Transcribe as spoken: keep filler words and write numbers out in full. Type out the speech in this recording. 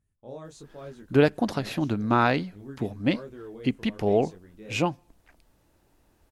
de la contraction de my pour mais et people, gens.